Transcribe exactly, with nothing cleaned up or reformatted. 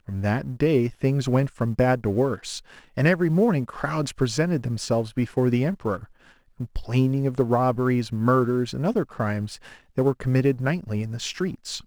From that day, things went from bad to worse, and every morning crowds presented themselves before the emperor, complaining of the robberies, murders, and other crimes that were committed nightly in the streets.